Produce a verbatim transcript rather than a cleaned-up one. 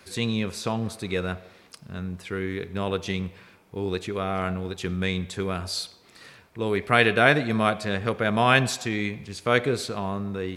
singing of songs together and through acknowledging all that you are and all that you mean to us. Lord, we pray today that you might uh, help our minds to just focus on the